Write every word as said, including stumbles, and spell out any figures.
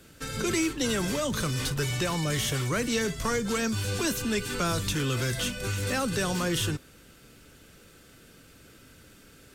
Good evening and welcome to the Dalmatian radio program with Nick Bartulovic. Our Dalmatian